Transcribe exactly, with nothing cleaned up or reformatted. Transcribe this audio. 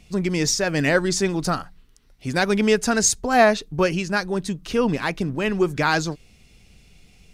He's going to give me a seven every single time. He's not going to give me a ton of splash, but he's not going to kill me. I can win with guys